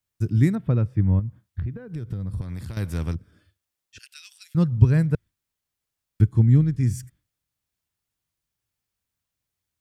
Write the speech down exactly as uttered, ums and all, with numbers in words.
לי נפל הסימון, חידד לי יותר נכון, אני חי את זה, אבל שאתה לא יכול לבנות ברנד וקומיוניטיז